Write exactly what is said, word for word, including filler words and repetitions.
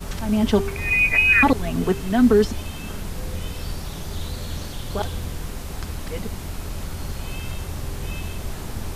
Financial modeling with numbers. What?